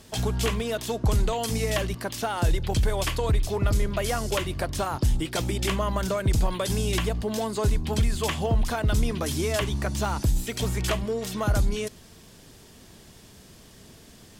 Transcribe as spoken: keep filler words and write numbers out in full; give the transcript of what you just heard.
Kutumia tu kondom ye yeah, alikataa. Alipopewa story kuna mimba yangu alikataa. Ikabidi mama ndo anipambanie. Japo mwanzo alipoulizwa home kana mimba ye yeah, alikataa. Siku zika move mara mie